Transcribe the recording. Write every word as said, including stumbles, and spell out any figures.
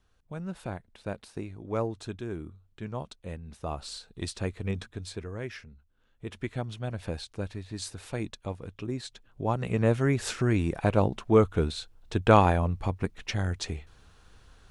When the fact that the well-to-do do not end thus is taken into consideration, it becomes manifest that it is the fate of at least one in every three adult workers to die on public charity.